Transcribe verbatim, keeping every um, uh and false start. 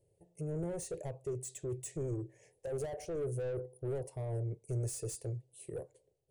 And you'll notice it updates to a two. That was actually a vote real time in the system here.